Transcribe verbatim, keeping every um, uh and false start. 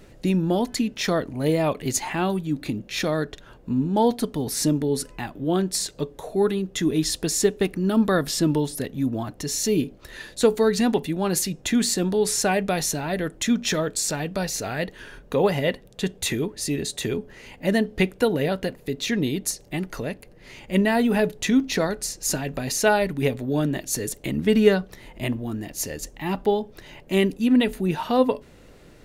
The multi-chart layout is how you can chart multiple symbols at once according to a specific number of symbols that you want to see. So for example, if you want to see two symbols side by side or two charts side by side, go ahead to two, see this two, and then pick the layout that fits your needs and click. And now you have two charts side by side. We have one that says NVIDIA and one that says Apple. And even if we hover